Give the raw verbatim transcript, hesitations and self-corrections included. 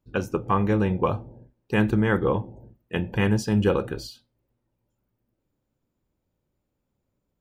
as the Pangelingua, Tantamirgo, and Panis Angelicus.